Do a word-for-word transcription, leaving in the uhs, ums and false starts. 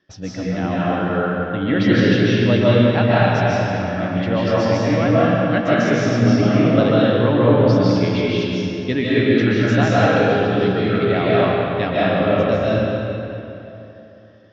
They come down. Like your situation, like you have access, but you're also saying, why not? That takes some money, let it grow over syndication, get a good return inside of it, so they can pay out down.